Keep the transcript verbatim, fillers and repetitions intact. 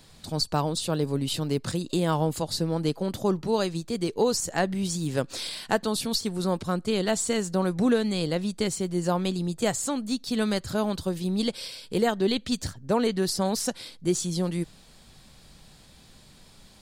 transparence sur l'évolution des prix et un renforcement des contrôles pour éviter des hausses abusives. Attention, si vous empruntez l'A seize dans le Boulonnais, la vitesse est désormais limitée à cent dix kilomètres heure entre Vimille et l'aire de l'Épître dans les deux sens. Décision du